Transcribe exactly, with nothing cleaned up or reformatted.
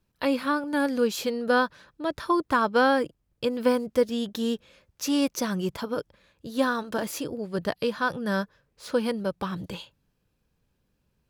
ꯑꯩꯍꯥꯛꯅ ꯂꯣꯏꯁꯤꯟꯕ ꯃꯊꯧ ꯇꯥꯕ ꯏꯟꯚꯦꯟꯇꯔꯤꯒꯤ ꯆꯦ ꯆꯥꯡꯒꯤ ꯊꯕꯛ ꯌꯥꯝꯕ ꯑꯁꯤ ꯎꯕꯗ ꯑꯩꯍꯥꯛꯅ ꯁꯣꯏꯍꯟꯕ ꯄꯥꯝꯗꯦ ꯫